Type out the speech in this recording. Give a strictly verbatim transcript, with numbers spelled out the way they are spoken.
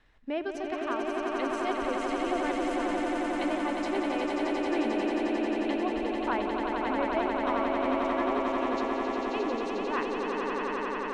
Mabel took a house and stood placed to the right side, and they had two maids and three maids, and walked in fight, and they went on and